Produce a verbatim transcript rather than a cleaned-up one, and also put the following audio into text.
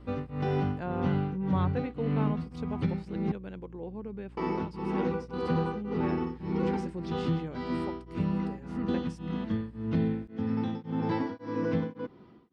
Uh, máte vykoukáno, co třeba v poslední době nebo dlouhodobě funguje na sociálních sítích, co nefunguje? Protože se furt řeší, že jo, jako fotky, videa, texty.